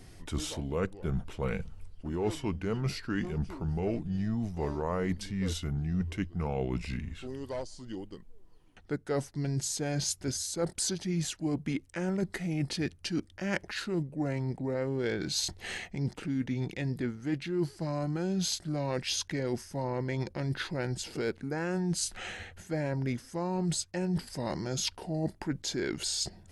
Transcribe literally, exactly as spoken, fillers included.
to select and plant. We also demonstrate and promote new varieties and new technologies. The government says the subsidies will be allocated to actual grain growers, including individual farmers, large-scale farming on transferred lands, family farms, and farmers' cooperatives.